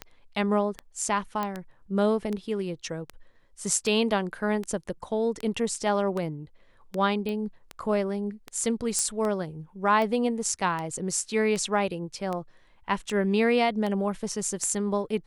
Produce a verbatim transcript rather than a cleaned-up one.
emerald, sapphire, mauve, and heliotrope, sustained on currents of the cold interstellar wind, winding, coiling, simply swirling, writhing in the skies, a mysterious writing till, after a myriad metamorphosis of symbol, it